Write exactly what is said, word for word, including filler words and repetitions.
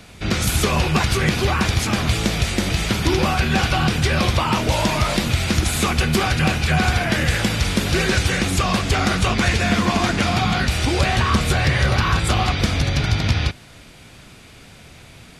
So much regret, another kill by war. Such a tragedy, innocent soldiers obey their orders without